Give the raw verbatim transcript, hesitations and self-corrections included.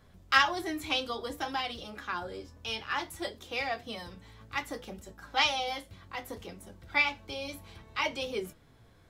I was entangled with somebody in college and I took care of him. I took him to class, I took him to practice, I did his